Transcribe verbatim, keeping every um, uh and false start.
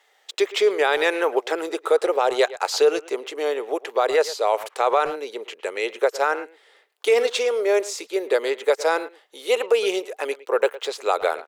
stick म्यान वुठन हंद खतर वारिया असल तम मेन वुठ वारिया सॉफ्ट थावान यम डैमेज गसान कह मेन स्किन डैमेज गसान ये बह यहंद अमिक प्रोडक्ट छस लागान